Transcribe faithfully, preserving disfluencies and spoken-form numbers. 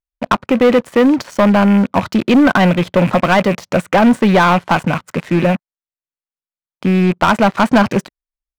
abgebildet sind, sondern auch die Inneneinrichtung verbreitet das ganze Jahr Fastnachtsgefühle. Die Basler Fastnacht ist